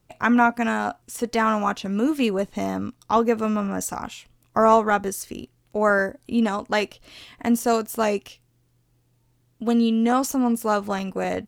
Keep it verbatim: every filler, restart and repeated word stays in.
I'm not going to sit down and watch a movie with him. I'll give him a massage, or I'll rub his feet, or, you know, like, and so it's like, when you know someone's love language,